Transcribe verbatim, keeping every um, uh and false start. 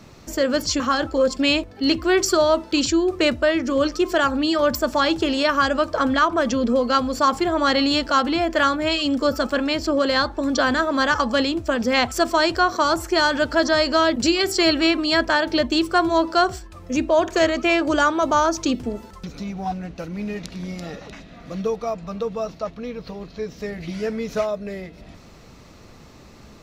Service हर coach में liquid soap, tissue paper roll की फराहमी और सफाई के लिए हर वक्त अमला मौजूद होगा। मुसाफिर हमारे लिए काबिल एहतराम है, इनको सफर में सहूलियात पहुंचाना हमारा अव्वलीन फर्ज है। सफाई का खास ख्याल रखा जाएगा। जी एस रेलवे मियां तारक लतीफ का मौकफ। रिपोर्ट कर रहे थे गुलाम अब्बास टीपू। वो हमने टर्मिनेट किए हैं। बंदों का बंदोबस्त अपनी रिसोर्सेज से डी एम ई साहब ने